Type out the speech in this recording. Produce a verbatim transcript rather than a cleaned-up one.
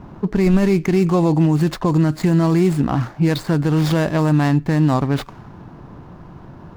su primjeri Griegovog muzičkog nacionalizma jer sadrže elemente norveškog